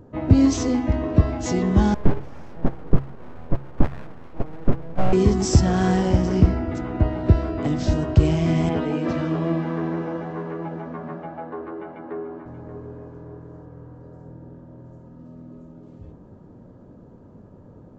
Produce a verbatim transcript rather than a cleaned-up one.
Music, see my inside it and forget it all.